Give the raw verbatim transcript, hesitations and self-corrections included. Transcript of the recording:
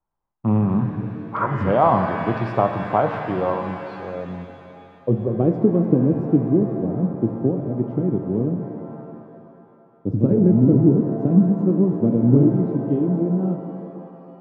Mhm. Ja, Wahnsinn. ja, so wirklich Starting Five Spieler und, ähm Und we weißt du, was der letzte Wurf war, bevor er getradet wurde? Das war Sein letzter Wurf? Sein letzter Wurf war der mögliche Game Winner